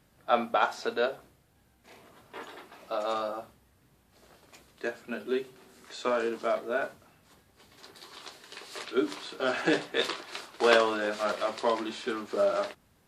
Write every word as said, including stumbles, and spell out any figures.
Ambassador. Uh, definitely excited about that. Oops. Well then, I, I probably should have uh,